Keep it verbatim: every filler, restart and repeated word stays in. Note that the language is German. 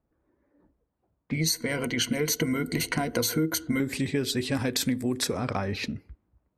Dies wäre die schnellste Möglichkeit, das höchstmögliche Sicherheitsniveau zu erreichen.